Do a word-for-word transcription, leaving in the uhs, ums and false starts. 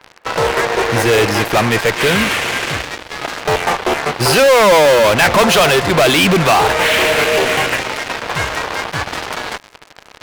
Diese, diese Flammeneffekte. So, na komm schon, das überleben wir.